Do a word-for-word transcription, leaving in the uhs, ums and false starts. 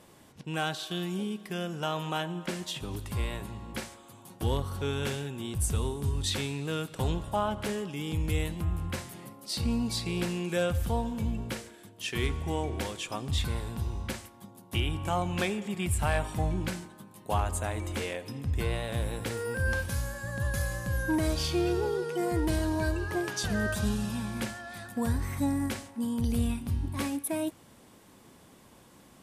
那是一个浪漫的秋天，我和你走进了童话的里面，轻轻的风吹过我窗前，一道美丽的彩虹挂在天边。那是一个难忘的秋天，我和你恋爱在